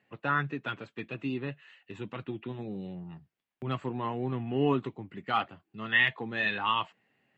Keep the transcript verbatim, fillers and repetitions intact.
importante, tante aspettative e soprattutto un, una Formula uno molto complicata. Non è come la